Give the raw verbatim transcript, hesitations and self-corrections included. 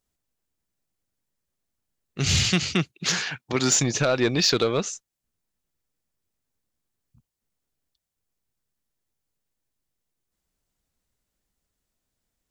Wurde es in Italien nicht, oder was?